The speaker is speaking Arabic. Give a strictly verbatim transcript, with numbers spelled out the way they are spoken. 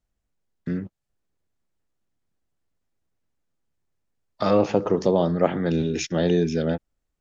مم. اه فاكره طبعا، راح من الاسماعيلي للزمان.